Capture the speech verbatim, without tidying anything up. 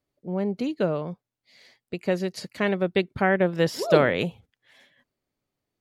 Wendigo, because it's kind of a big part of this Ooh. story.